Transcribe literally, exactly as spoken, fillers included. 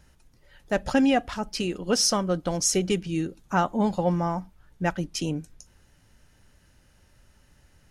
La première partie ressemble dans ses débuts à un roman maritime.